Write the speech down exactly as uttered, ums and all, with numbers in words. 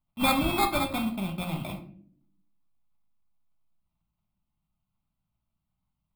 La luna pero con diferente nombre.